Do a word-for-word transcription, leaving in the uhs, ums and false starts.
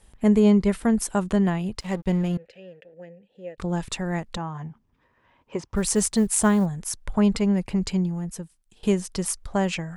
and the indifference of the night had been maintained when he had left her at dawn. His persistent silence pointing the continuance of his displeasure